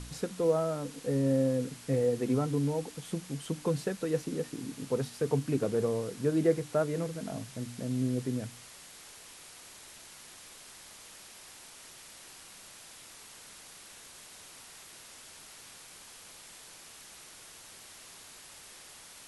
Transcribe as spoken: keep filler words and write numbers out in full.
concepto va eh, eh, derivando un nuevo sub- subconcepto y así y así, y por eso se complica, pero yo diría que está bien ordenado, en, en mi opinión.